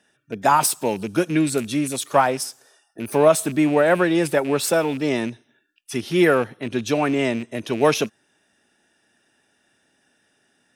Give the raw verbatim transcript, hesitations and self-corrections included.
the gospel, the good news of Jesus Christ, and for us to be wherever it is that we're settled in, to hear and to join in and to worship.